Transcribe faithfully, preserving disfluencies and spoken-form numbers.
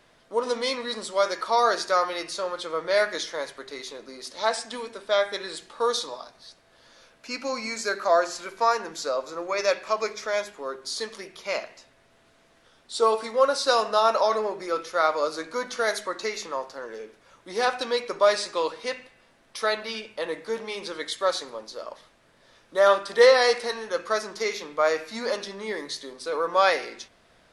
One of the main reasons why the car has dominated so much of America's transportation, at least, has to do with the fact that it is personalized. People use their cars to define themselves in a way that public transport simply can't. So if we want to sell non-automobile travel as a good transportation alternative, we have to make the bicycle hip, trendy, and a good means of expressing oneself. Now, today I attended a presentation by a few engineering students that were my age.